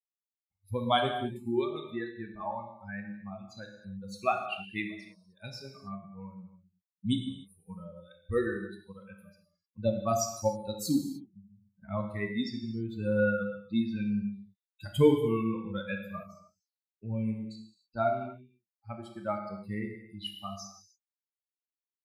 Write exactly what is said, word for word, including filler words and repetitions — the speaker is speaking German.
von meiner Kultur, wir, wir bauen eine Mahlzeit um das Fleisch. Okay, was wollen wir essen? Ah, wir wollen Meatloaf oder Burgers oder etwas. Und dann, was kommt dazu? Ja, okay, diese Gemüse, diesen Kartoffeln oder etwas. Und dann habe ich gedacht, okay, ich fasse